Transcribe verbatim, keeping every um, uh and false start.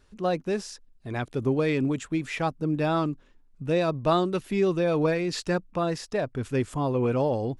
like this, and after the way in which we've shot them down, they are bound to feel their way step by step if they follow at all,